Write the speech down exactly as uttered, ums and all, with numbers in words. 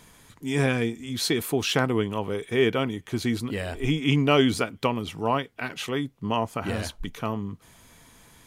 yeah, you see a foreshadowing of it here, don't you? Because he's yeah. he he knows that Donna's right. Actually, Martha has yeah. become